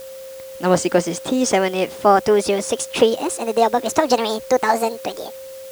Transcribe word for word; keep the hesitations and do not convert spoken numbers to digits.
Number sequence is T seven eight four two zero six three S and the date of birth is twelve January two thousand twenty-eight.